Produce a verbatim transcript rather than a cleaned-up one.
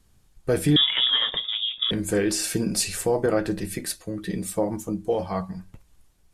Bei vielen im Fels finden sich vorbereitete Fixpunkte in Form von Bohrhaken.